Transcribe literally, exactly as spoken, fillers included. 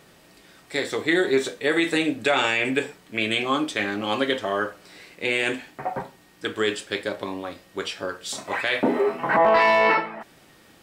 Okay, so here is everything dimed, meaning on ten, on the guitar, and the bridge pickup only, which hurts, okay?